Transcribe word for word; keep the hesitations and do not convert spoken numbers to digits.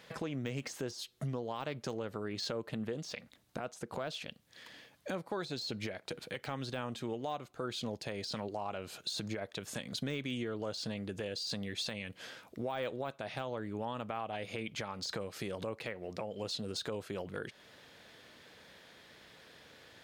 exactly makes this melodic delivery so convincing? That's the question. Of course, it's subjective. It comes down to a lot of personal taste and a lot of subjective things. Maybe you're listening to this and you're saying, Wyatt, what the hell are you on about? I hate John Scofield. Okay, well, don't listen to the Scofield version.